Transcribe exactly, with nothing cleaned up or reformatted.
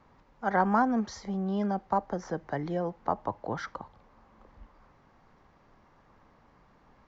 романом свинина папа заболел папа кошка